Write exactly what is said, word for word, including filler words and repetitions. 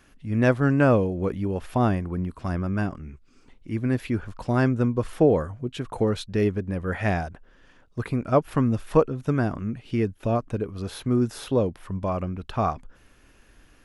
You never know what you will find when you climb a mountain, even if you have climbed them before, which of course David never had. Looking up from the foot of the mountain, he had thought that it was a smooth slope from bottom to top.